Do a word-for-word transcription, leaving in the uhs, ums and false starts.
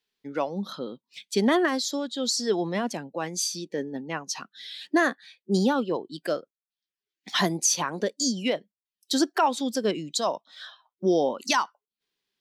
融合。简单来说就是我们要讲关系的能量场，那你要有一个很强的意愿，就是告诉这个宇宙我要，